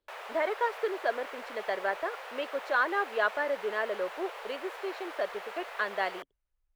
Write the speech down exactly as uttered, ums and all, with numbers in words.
దరఖాస్తును సమర్పించిన తర్వాత మీకు చాలా వ్యాపార దినాలలోపు రిజిస్ట్రేషన్ సర్టిఫికెట్ అందాలి.